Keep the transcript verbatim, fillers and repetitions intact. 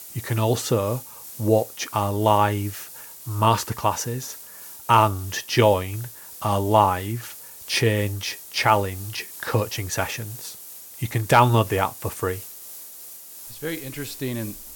You can also watch our live masterclasses and join our live Change Challenge coaching sessions. You can download the app for free. It's very interesting, and